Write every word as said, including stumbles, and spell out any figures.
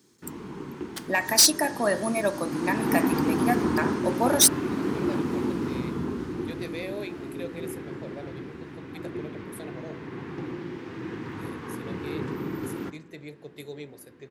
Lakaxikako eguneroko dinamikatik begiratuta, oporros... Yo te veo y creo que eres el mejor, da lo mismo que compitas con otras personas o no. Sino que sentirte bien contigo mismo, sentirte